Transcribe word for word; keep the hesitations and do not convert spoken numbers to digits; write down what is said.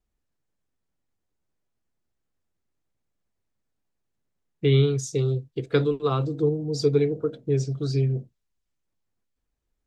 Sim, sim. E fica do lado do Museu da Língua Portuguesa, inclusive.